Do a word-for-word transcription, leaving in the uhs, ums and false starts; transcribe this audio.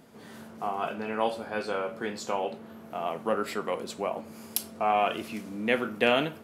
Uh, and then it also has a pre-installed uh, rudder servo as well. Uh, if you've never done